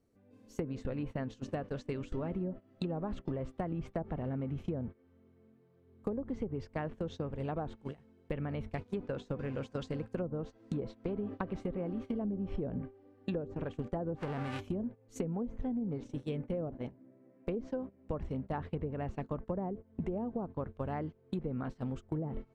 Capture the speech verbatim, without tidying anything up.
Se visualizan sus datos de usuario y la báscula está lista para la medición. Colóquese descalzo sobre la báscula, permanezca quieto sobre los dos electrodos y espere a que se realice la medición. Los resultados de la medición se muestran en el siguiente orden: peso, porcentaje de grasa corporal, de agua corporal y de masa muscular.